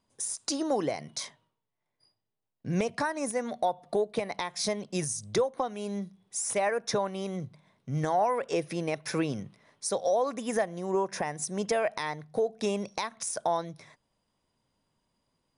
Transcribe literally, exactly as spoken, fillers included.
stimulant. Mechanism of cocaine action is dopamine, serotonin, norepinephrine. So all these are neurotransmitter, and cocaine acts on